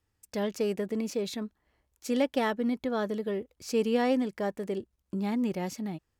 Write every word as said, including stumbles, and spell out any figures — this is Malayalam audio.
ഇൻസ്റ്റാൾ ചെയ്തതിന് ശേഷം ചില കാബിനറ്റ് വാതിലുകൾ ശരിയായി നിൽക്കാത്തതിൽ ഞാൻ നിരാശനായി.